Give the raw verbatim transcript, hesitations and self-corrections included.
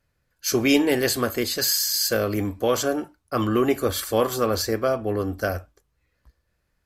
Sovint elles mateixes se l'imposen amb l'únic esforç de la seva voluntat.